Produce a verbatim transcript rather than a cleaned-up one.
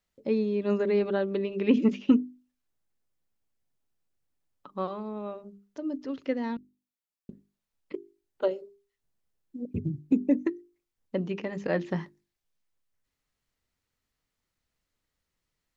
اي نظرية بال- بالانجليزي؟ اه، طب ما تقول كده يا عم. طيب. اديك انا سؤال سهل.